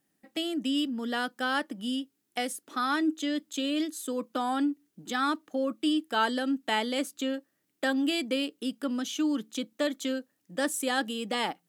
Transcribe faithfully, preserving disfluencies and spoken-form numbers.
जागतें दी मुलाकात गी एस्फहान च चेहल सोटौन जां फोर्टी कालम पैलेस च टंगे दे इक मश्हूर चित्तर च दस्सेआ गेदा ऐ।